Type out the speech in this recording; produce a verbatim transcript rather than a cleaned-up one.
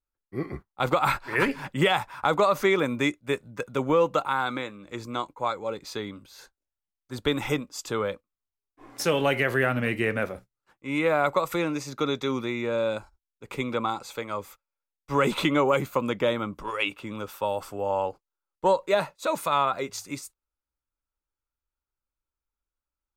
Mm-mm. I've got really, yeah. I've got a feeling the, the the the world that I'm in is not quite what it seems. There's been hints to it. So, like every anime game ever. Yeah, I've got a feeling this is going to do the uh, the Kingdom Hearts thing of breaking away from the game and breaking the fourth wall. But yeah, so far it's it's.